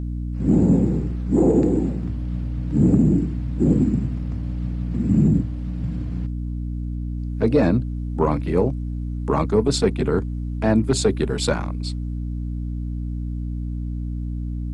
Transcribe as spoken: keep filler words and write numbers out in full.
Again, bronchial, bronchovesicular, and vesicular sounds.